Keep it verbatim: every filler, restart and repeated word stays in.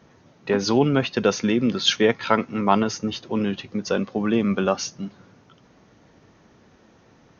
Der Sohn möchte das Leben des schwerkranken Mannes nicht unnötig mit seinen Problemen belasten.